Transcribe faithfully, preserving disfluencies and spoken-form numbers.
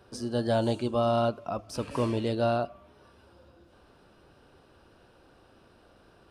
सीधा जाने के बाद आप सबको मिलेगा